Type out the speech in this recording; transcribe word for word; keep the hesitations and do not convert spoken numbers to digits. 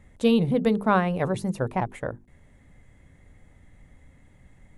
Jane had been crying ever since her capture.